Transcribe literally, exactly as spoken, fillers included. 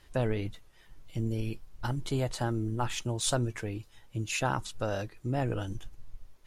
Buried in the Antietam National Cemetery in Sharpsburg, Maryland.